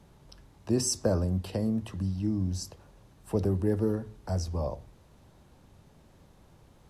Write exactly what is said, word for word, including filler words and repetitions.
This spelling came to be used for the river as well.